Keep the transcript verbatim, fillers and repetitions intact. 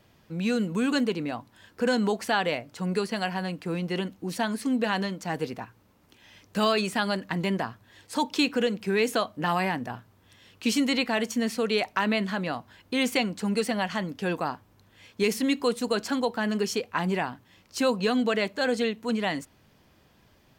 미운 물건들이며 그런 목사 아래 종교생활하는 교인들은 우상 숭배하는 자들이다. 더 이상은 안 된다. 속히 그런 교회에서 나와야 한다. 귀신들이 가르치는 소리에 아멘하며 일생 종교생활한 결과 예수 믿고 죽어 천국 가는 것이 아니라 지옥 영벌에 떨어질 뿐이란